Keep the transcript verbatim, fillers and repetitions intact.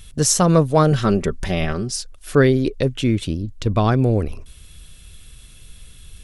the sum of one hundred pounds free of duty to buy mourning.